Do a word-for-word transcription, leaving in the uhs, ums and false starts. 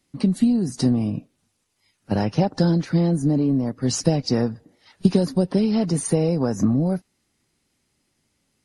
confused to me. But I kept on transmitting their perspective because what they had to say was more